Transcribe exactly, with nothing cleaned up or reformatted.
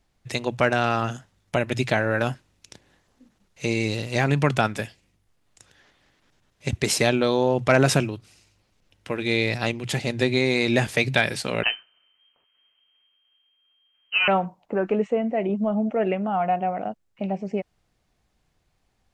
tengo para, para practicar, ¿verdad? Eh, es algo importante, especial luego para la salud, porque hay mucha gente que le afecta eso, ¿verdad? No, creo que el sedentarismo es un problema ahora, la verdad, en la sociedad.